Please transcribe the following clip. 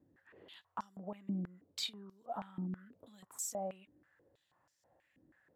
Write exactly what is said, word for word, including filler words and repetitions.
um, women to, um, let's say,